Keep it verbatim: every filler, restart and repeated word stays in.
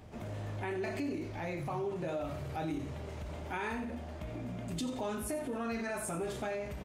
And luckily I found Ali. And जो concept उन्होंने मेरा समझ पाए